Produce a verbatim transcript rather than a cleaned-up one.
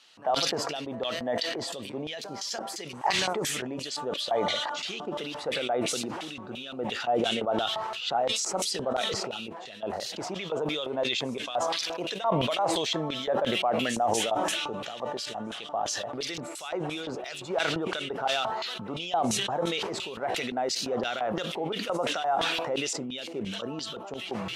Dawat Islami dot net इस वक्त दुनिया की सबसे एक्टिव रिलीजियस वेबसाइट है। छह के करीब सैटेलाइट पर ये पूरी दुनिया में दिखाया जाने वाला शायद सबसे बड़ा इस्लामिक चैनल है। किसी भी मजहबी ऑर्गेनाइजेशन के पास इतना बड़ा सोशल मीडिया का डिपार्टमेंट ना होगा तो दावत इस्लामी के पास है। With in five years F G are ने जो कर दिखाया, दुनिया भर में इसको रिकॉग्नाइज किया जा रहा है। जब कोविड का वक्त आया, थैलेसीमिया के मरीज बच्चों को